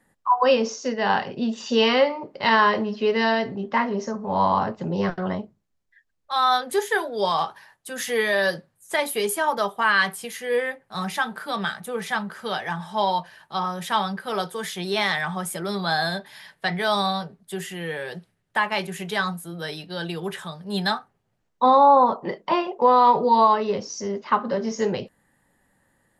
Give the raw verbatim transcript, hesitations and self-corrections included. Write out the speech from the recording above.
我也是的。以前啊、呃你觉得你大学生活怎么样嘞？嗯，就是我就是在学校的话，其实嗯、呃上课嘛，就是上课，然后呃上完课了做实验，然后写论文，反正就是大概就是这样子的一个流程。你呢？哦，那哎，我我也是差不多，就是每